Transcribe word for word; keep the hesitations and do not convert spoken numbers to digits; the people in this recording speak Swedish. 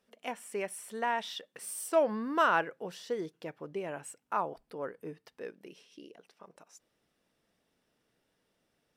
se slash sommar och kika på deras outdoor-utbud. Det är helt fantastiskt.